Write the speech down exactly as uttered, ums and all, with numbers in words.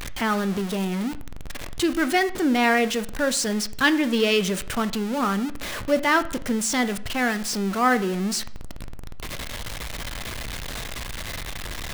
Allen began, to prevent the marriage of persons under the age of twenty-one without the consent of parents and guardians